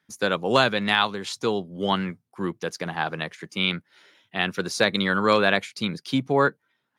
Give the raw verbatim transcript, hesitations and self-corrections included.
instead of eleven. Now there's still one group that's going to have an extra team. And for the second year in a row, that extra team is Keyport.